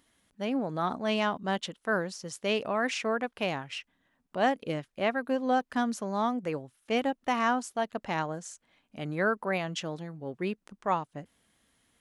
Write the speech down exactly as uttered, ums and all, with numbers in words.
They will not lay out much at first, as they are short of cash, but if ever good luck comes along, they will fit up the house like a palace, and your grandchildren will reap the profit.